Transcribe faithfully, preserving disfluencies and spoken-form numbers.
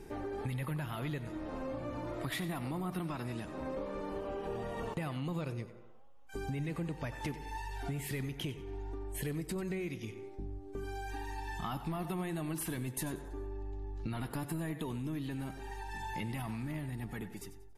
നിന്നെ കൊണ്ടാവില്ലെന്ന്. പക്ഷെ എന്റെ അമ്മ മാത്രം പറഞ്ഞില്ല. എന്റെ അമ്മ പറഞ്ഞു നിന്നെ കൊണ്ട് പറ്റും, നീ ശ്രമിക്കേ, ശ്രമിച്ചുകൊണ്ടേയിരിക്കെ. ആത്മാർത്ഥമായി നമ്മൾ ശ്രമിച്ചാൽ നടക്കാത്തതായിട്ട് ഒന്നുമില്ലെന്ന് എന്റെ അമ്മയാണ് എന്നെ പഠിപ്പിച്ചത്.